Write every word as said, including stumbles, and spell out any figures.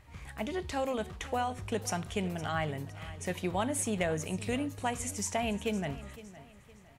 I did a total of twelve clips on Kinmen Island, so if you want to see those, including places to stay in Kinmen,